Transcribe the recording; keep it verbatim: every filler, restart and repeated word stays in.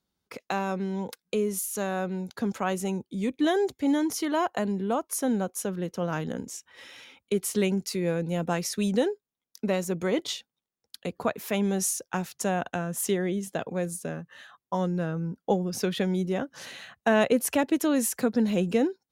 um, is um, comprising Jutland Peninsula and lots and lots of little islands. It's linked to uh, nearby Sweden. There's a bridge, uh, quite famous after a series that was uh, on um, all the social media. Uh, its capital is Copenhagen.